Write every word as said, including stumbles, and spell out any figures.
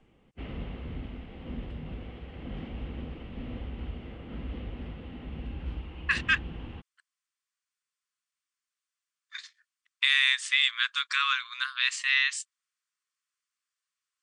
Eh, sí, me ha tocado algunas veces